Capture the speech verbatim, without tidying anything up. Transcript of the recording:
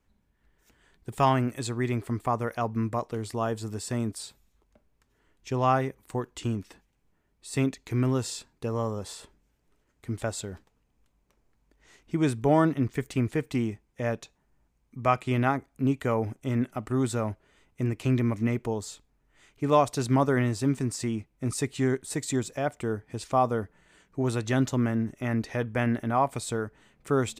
The following is a reading from Father Alban Butler's Lives of the Saints. July fourteenth, Saint Camillus de Lellis, Confessor. He was born in fifteen fifty at Bacchianico in Abruzzo, in the Kingdom of Naples. He lost his mother in his infancy, and six, year, six years after, his father, who was a gentleman and had been an officer, first